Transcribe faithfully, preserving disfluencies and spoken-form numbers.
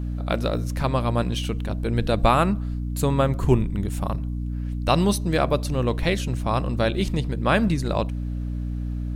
also als Kameramann in Stuttgart, bin mit der Bahn zu meinem Kunden gefahren. Dann mussten wir aber zu einer Location fahren und weil ich nicht mit meinem Dieselauto